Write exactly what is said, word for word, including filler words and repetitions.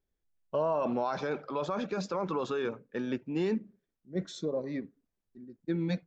اه، ما هو عشان الوصية، عشان كده استمعت الوصية الاتنين ميكس رهيب. الاتنين